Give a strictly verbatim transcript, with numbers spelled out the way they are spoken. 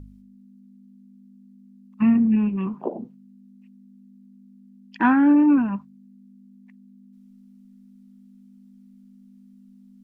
อืมอา